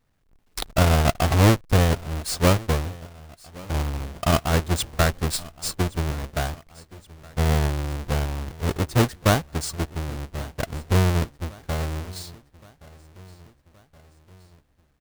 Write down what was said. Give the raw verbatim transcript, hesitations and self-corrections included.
Uh, I hope that you slept well. Um, I, I just practiced sleeping on my back. And uh, it, it takes practice sleeping on my back.